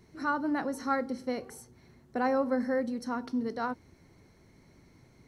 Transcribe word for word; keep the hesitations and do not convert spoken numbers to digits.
problem that was hard to fix, but I overheard you talking to the doctor.